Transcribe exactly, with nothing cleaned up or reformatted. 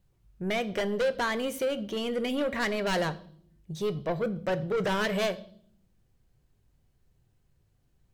मैं गंदे पानी से गेंद नहीं उठाने वाला, ये बहुत बदबूदार है।